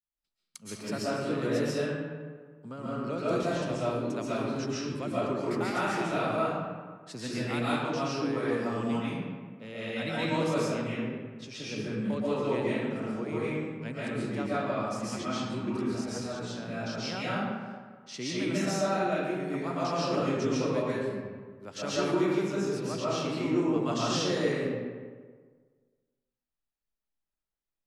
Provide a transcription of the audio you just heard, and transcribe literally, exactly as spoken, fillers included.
וקצת בעצם, אומר לנו, לא הייתה שהתלהבה משהו אבל כל כך התלהבה, שזה נראה לי משהו הרמוני. אני מאוד מסכים, אני חושב שזה מאוד לא הוגן, אנחנו רואים, ראינו את זה בעיקר בסנימה של שידור בתחיל השנייה, שהיא מנסה להגיד ממש דברים שהוא לא בגלל. ועכשיו הוא הגיב לזה, זה צורה שכאילו ממש